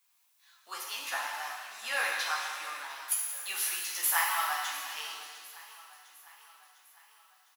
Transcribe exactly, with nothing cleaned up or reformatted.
With InDriver, you're in charge of your rides. You're free to decide how much you pay.